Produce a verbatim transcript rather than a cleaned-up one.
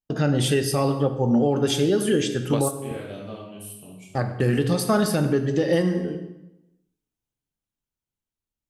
Hani şey sağlık raporunu orada şey yazıyor işte Tuba. Basit bir yerden de anlıyorsun sonuçta. Yani devlet hastanesi hani bir de en